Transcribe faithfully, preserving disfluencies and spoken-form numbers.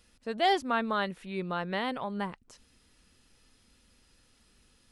So there's my mind for you, my man, on that.